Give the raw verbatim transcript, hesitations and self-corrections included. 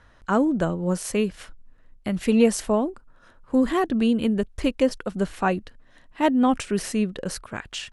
Aouda was safe, and Phileas Fogg, who had been in the thickest of the fight, had not received a scratch.